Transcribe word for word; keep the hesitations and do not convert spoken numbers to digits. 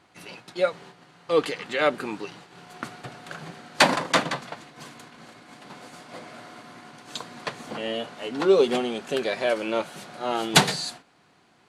I think. Yep. Okay, job complete. And I really don't even think I have enough on this